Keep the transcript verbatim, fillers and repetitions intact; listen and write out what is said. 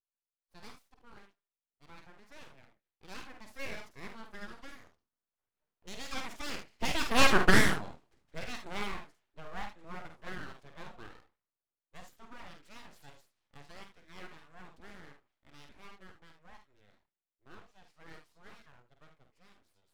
So that's the point that I want to say here. And I want to say is, I want to know now. You didn't understand. They just want a Bible. They just want the right word of God to go by. That's the way in Genesis, as after you have wrote down, and it had not been written yet. Moses writes later the book of Genesis.